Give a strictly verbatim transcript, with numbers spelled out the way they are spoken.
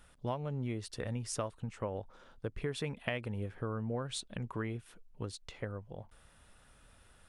Long unused to any self-control, the piercing agony of her remorse and grief was terrible.